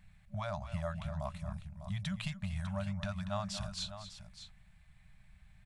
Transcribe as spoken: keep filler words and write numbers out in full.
Well, he argued mockingly, you do keep me here writing deadly nonsense.